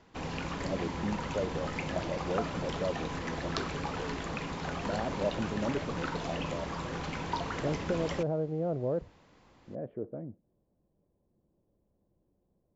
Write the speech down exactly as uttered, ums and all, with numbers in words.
Matt, welcome to Number Crunchers podcast. Thanks so much for having me on, Ward. Yeah, sure thing.